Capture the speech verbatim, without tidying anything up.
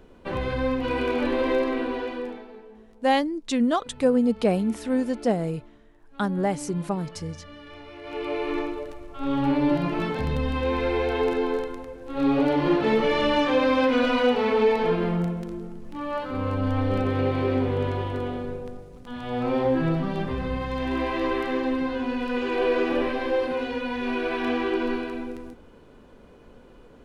Then do not go in again through the day, unless invited.